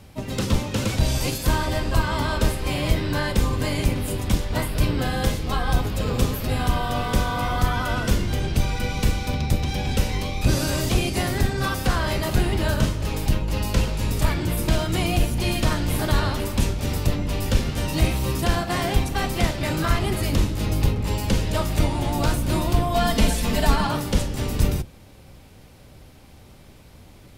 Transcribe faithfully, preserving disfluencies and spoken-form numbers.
Ich zahle bar, was immer du willst, was immer ich brauch, tu's mir an. Königin auf deiner Bühne, tanz für mich die ganze Nacht. Lichterwelt verkehrt mir meinen Sinn, doch du hast nur nicht gedacht.